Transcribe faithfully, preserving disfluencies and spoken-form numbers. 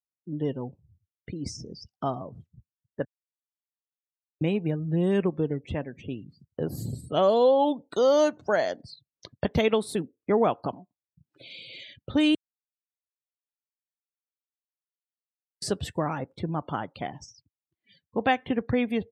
little pieces of the, maybe a little bit of cheddar cheese. It's so good, friends. Potato soup, you're welcome. Please subscribe to my podcast. Go back to the previous